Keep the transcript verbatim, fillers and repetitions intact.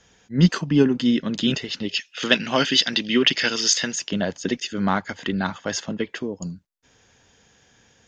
Mikrobiologie und Gentechnik verwenden häufig Antibiotikaresistenzgene als selektive Marker für den Nachweis von Vektoren.